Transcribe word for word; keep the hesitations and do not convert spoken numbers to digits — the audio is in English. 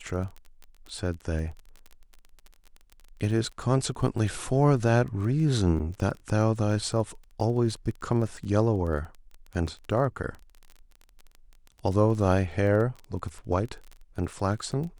Zarathustra, said they, it is consequently for that reason that thou thyself always becometh yellower and darker. Although thy hair looketh white and flaxen,